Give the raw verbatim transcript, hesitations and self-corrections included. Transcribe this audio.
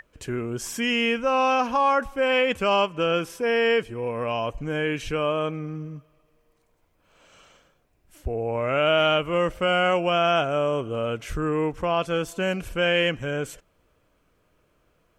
To see the hard fate of the Saviour of nation. Forever farewell, the true Protestant famous.